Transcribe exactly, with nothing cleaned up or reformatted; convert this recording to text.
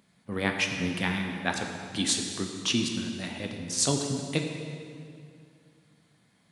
A reactionary gang with that abusive brute Cheeseman at their head, insulting every...